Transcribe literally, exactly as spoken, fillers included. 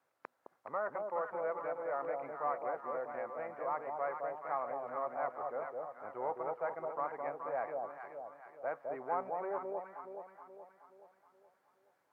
American forces evidently are making progress in their campaign to occupy French colonies in North Africa and to open a second front against the Axis. That's the one clear...